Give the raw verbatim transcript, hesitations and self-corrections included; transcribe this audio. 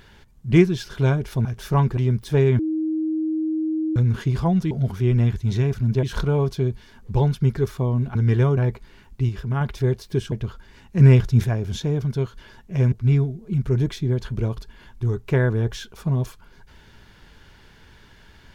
Dit is het geluid van het Frankrium twee, een gigantische, ongeveer negentien zevenendertig grote bandmicrofoon aan de Melodijk die gemaakt werd tussen en negentien vijfenzeventig en opnieuw in productie werd gebracht door Careworks vanaf